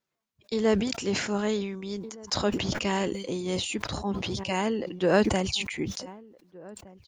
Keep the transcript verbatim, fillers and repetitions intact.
Il habite les forêts humides tropicales et subtropicales de haute altitude.